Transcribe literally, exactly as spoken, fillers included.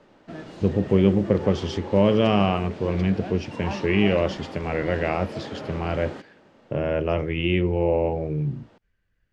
Dopo poi dopo per qualsiasi cosa naturalmente poi ci penso io a sistemare i ragazzi, a sistemare eh, l'arrivo,